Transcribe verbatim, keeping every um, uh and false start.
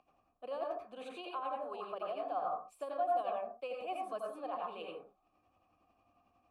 रथ दृष्टी आड होईपर्यंत सर्वजण तेथेच बसून राहिले.